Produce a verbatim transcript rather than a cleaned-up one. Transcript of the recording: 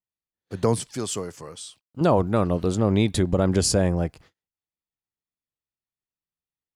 But don't feel sorry for us. No, no, no. There's no need to. But I'm just saying, like,